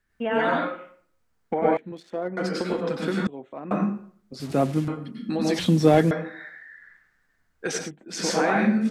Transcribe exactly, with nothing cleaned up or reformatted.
Ja. Boah, ich muss sagen, es kommt auf den Film drauf an. Also da muss ich schon sagen, es gibt so einen